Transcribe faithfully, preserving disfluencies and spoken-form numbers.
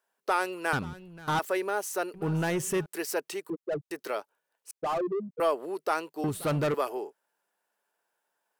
ताङ नाम आफैमा सन् उन्नाइस सय त्रिसट्ठीको चलचित्र साओलिन र वु ताङको सन्दर्भ हो।